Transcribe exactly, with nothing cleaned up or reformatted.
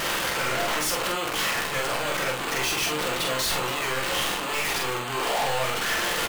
Viszont a telepítés is mutatja azt, hogy még több hal